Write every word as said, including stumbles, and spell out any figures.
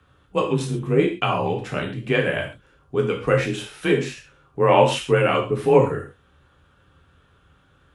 What was the great owl trying to get at when the precious fish were all spread out before her?